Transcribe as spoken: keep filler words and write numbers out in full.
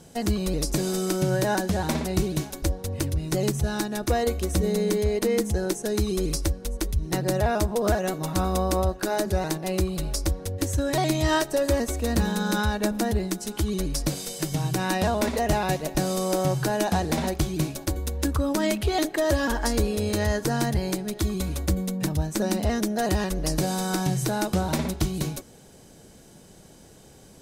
ne to ya zanayi me zai sa na barki sai dai sosai na garabuwar mahauka zanayi soyayya ta gaske na da farin ciki ba na yaudara da ɗaukar alhaki komai kin kara ai ya zane miki da ban san yan garan da za saba miki